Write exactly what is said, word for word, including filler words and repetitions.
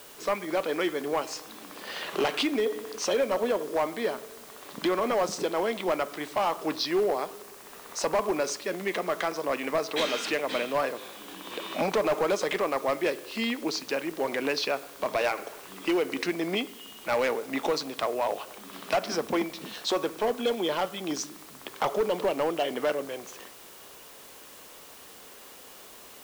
Something that I know even worse. Lakini sasa ile nakuja kukuambia ndio naona wasichana wengi wana prefer kujiua, sababu nasikia mimi kama counselor wa university huwa nasikia maneno hayo. Mtu anakueleza kitu anakuambia hii usijaribu ongelesha baba yangu. Iwe between me na wewe because nitauawa. That is the point. So the problem we are having is hakuna mtu anaunda environment